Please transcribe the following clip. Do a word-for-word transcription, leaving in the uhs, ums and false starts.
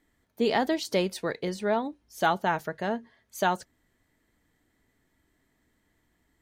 The other states were Israel, South Africa, South